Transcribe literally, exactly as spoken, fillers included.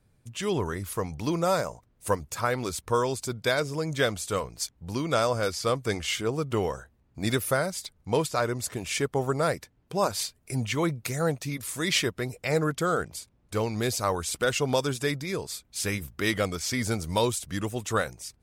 Jewelry from Blue Nile. From timeless pearls to dazzling gemstones, Blue Nile has something she'll adore. Need it fast? Most items can ship overnight. Plus, enjoy guaranteed free shipping and returns. Don't miss our special Mother's Day deals. Save big on the season's most beautiful trends.